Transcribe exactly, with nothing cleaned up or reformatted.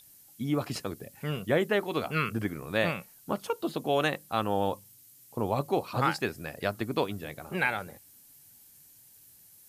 言い訳じゃなくて、うん、やりたいことが出てくるので、うん、まあ、ちょっとそこをね、あのー、この枠を外してですね、はい、やっていくといいんじゃないかな。なるほどね。